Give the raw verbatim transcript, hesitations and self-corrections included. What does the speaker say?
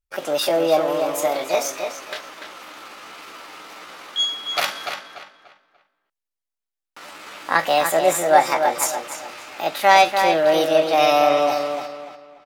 Let me show you how to insert this. Okay, so this is what happens. I tried to read it and